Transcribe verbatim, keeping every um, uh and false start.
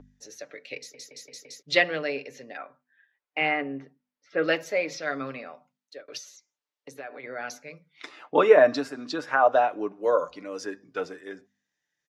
It's a separate case. Generally, it's a no. And so let's say ceremonial dose. Is that what you're asking? Well, yeah, and just and just how that would work. You know, is it does it is